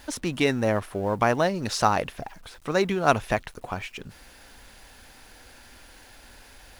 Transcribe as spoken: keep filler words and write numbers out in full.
Let us begin, therefore, by laying aside facts, for they do not affect the question.